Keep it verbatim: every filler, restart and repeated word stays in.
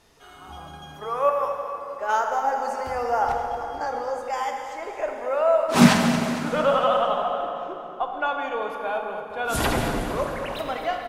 Bro गाता ना कुछ नहीं होगा, अपना रोज का है, चिल कर ब्रो। अपना भी रोज का है ब्रो, चलो ब्रो तो मर गया।